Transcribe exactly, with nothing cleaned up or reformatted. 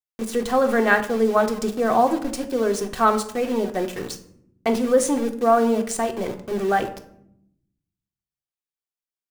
Mister Tulliver naturally wanted to hear all the particulars of Tom's trading adventures, and he listened with growing excitement and delight.